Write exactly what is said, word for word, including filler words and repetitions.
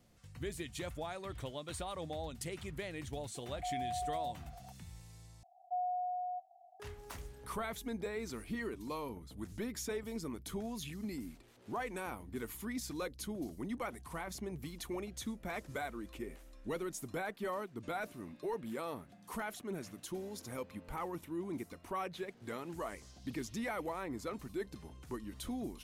Visit Jeff Weiler Columbus Auto Mall and take advantage while selection is strong. Craftsman Days are here at Lowe's with big savings on the tools you need. Right now, get a free select tool when you buy the Craftsman V twenty two-pack battery kit. Whether it's the backyard, the bathroom, or beyond, Craftsman has the tools to help you power through and get the project done right. Because DIYing is unpredictable, but your tools